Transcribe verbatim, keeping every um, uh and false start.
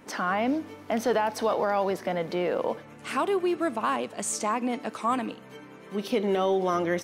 time, and so that's what we're always going to do. How do we revive a stagnant economy? We can no longer